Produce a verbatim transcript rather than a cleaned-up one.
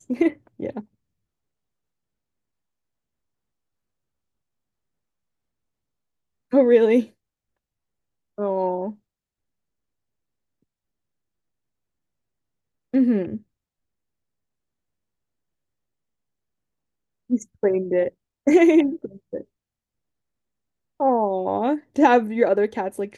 Yeah. Oh, really? Oh. Hmm. He's claimed it. He's claimed it. Aw. To have your other cats like